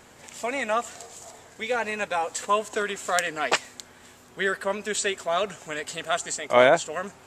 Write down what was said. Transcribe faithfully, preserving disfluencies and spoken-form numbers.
Funny enough, we got in about twelve thirty Friday night. We were coming through Saint Cloud when it came past the Saint Cloud oh, yeah? storm.